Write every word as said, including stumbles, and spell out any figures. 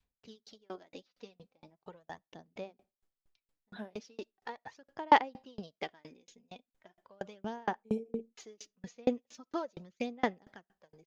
ティー 企業ができてみたいな頃だったんで、はい、私あそこから アイティー に行った感じですね。学校では無線当時無線 ラン なかったんです